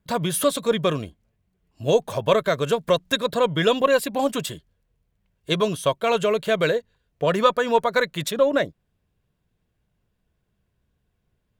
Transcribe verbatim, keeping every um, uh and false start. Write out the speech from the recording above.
କଥା ବିଶ୍ୱାସ କରିପାରୁନି! ମୋ ଖବରକାଗଜ ପ୍ରତ୍ୟେକ ଥର ବିଳମ୍ବରେ ଆସି ପହଞ୍ଚୁଛି, ଏବଂ ସକାଳ ଜଳଖିଆ ବେଳେ ପଢ଼ିବା ପାଇଁ ମୋ ପାଖରେ କିଛି ରହୁନାହିଁ।